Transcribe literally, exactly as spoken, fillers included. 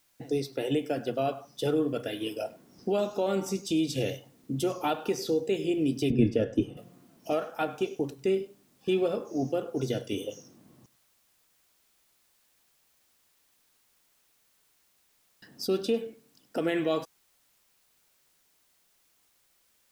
तो इस पहले का जवाब ज़रूर बताइएगा। वह कौन सी चीज़ है जो आपके सोते ही नीचे गिर जाती है और आपके उठते ही वह ऊपर उठ जाती है? सोचिए, कमेंट बॉक्स